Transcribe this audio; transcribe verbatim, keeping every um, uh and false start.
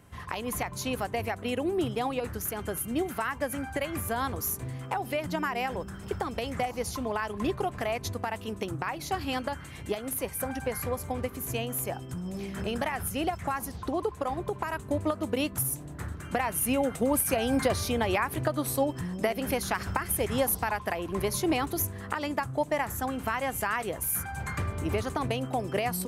A iniciativa deve abrir um milhão e oitocentas mil vagas em três anos. É o Verde Amarelo, que também deve estimular o microcrédito para quem tem baixa renda e a inserção de pessoas com deficiência. Em Brasília, quase tudo pronto para a cúpula do BRICS. Brasil, Rússia, Índia, China e África do Sul devem fechar parcerias para atrair investimentos, além da cooperação em várias áreas. E veja também Congresso